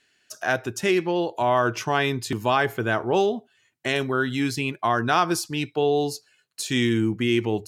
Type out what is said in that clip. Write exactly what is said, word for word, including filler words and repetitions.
at the table are trying to vie for that role, and we're using our novice meeples to be able